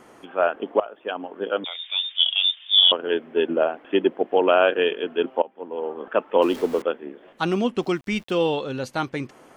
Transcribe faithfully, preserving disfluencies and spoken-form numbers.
E qua siamo veramente della fede popolare e del popolo cattolico bavarese. Hanno molto colpito la stampa internazionale